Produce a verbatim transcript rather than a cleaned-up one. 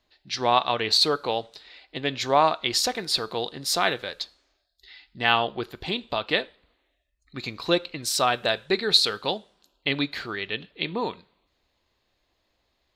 draw out a circle, and then draw a second circle inside of it. Now with the paint bucket, we can click inside that bigger circle, and we created a moon.